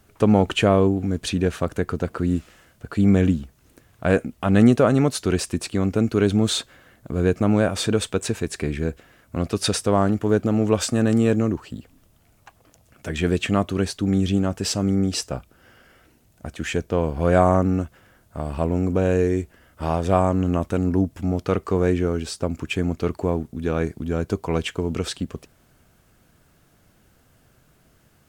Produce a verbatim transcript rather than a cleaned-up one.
to Mokčau mi přijde fakt jako takový, takový milý. A, je, a není to ani moc turistický, on ten turismus ve Vietnamu je asi dost specifický, že ono to cestování po Vietnamu vlastně není jednoduchý. Takže většina turistů míří na ty samé místa. Ať už je to Hoi An, Halong Bay, Ha San, na ten loop motorkovej, že, jo, že si tam půjčej motorku a udělají udělaj to kolečko obrovský.